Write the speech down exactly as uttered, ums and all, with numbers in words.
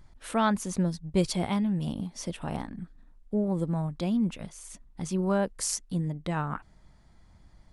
France's most bitter enemy, citoyenne, all the more dangerous as he works in the dark.